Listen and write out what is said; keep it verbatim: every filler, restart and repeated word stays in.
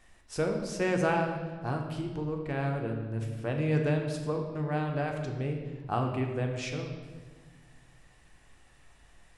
So says I, I'll keep a lookout, and if any of them's floating around after me, I'll give them show.